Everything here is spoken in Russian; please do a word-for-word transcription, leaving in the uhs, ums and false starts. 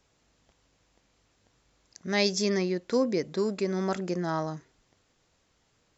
найди на ютубе дугин у маргинала